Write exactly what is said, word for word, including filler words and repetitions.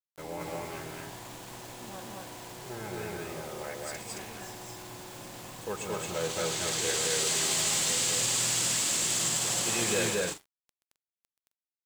Fortunately, I found out there. You do that.